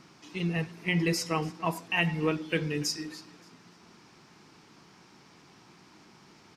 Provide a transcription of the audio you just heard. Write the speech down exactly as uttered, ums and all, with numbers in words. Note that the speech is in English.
in an endless round of annual pregnancies.